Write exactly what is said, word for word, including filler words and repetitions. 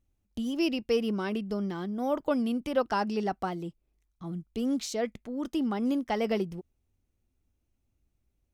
TV repair ಮಾಡಿದ್ದೋನ್ನ ನೋಡ್ಕೊಂಡ್ ನಿಂತಿರೋಕಾಗ್ಲಿಲ್ಲಪ ಅಲ್ಲಿ, ಅವ್ನ್ ಪಿಂಕ್ ಷರ್ಟ್ ಪೂರ್ತಿ ಮಣ್ಣಿನ್ ಕಲೆಗಳಿದ್ವು.